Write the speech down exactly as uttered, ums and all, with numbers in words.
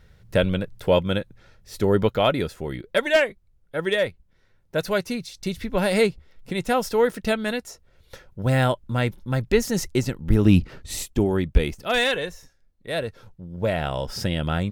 ten-minute, twelve-minute storybook audios for you every day, every day. That's why I teach. Teach people, hey, hey, can you tell a story for ten minutes? Well, my my business isn't really story-based. Oh, yeah, it is. Yeah, it is. Well, Sam, I